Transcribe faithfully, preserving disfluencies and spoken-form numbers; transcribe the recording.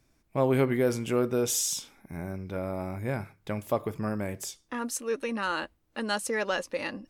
Well, we hope you guys enjoyed this. And, uh, yeah, don't fuck with mermaids. Absolutely not. Unless you're a lesbian.